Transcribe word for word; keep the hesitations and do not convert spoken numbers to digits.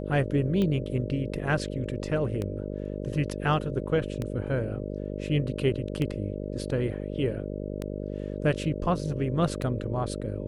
I have been meaning indeed to ask you to tell him that it's out of the question for her," she indicated Kitty, "to stay here, that she positively must come to Moscow.